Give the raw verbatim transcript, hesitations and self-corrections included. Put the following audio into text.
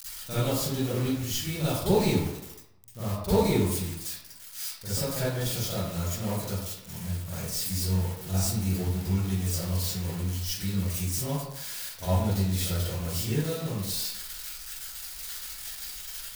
dann noch zu den Olympischen Spielen nach Tokio, nach Tokio fliegt. Das hat kein Mensch verstanden. Da habe ich mir auch gedacht, Moment mal, jetzt, wieso lassen die Roten Bullen den jetzt auch noch zu den Olympischen Spielen und geht's noch? Brauchen wir den nicht vielleicht auch mal hier dann? Und